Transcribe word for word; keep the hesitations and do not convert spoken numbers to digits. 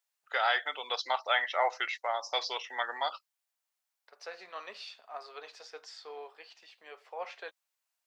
geeignet und das macht eigentlich auch viel Spaß. Hast du das schon mal gemacht? Tatsächlich noch nicht. Also wenn ich das jetzt so richtig mir vorstelle,